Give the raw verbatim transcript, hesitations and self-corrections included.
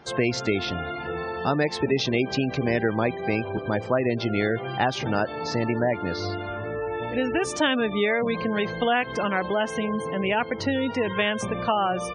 Space Station. I'm Expedition eighteen Commander Mike Fink with my flight engineer, astronaut Sandy Magnus. It is this time of year we can reflect on our blessings and the opportunity to advance the cause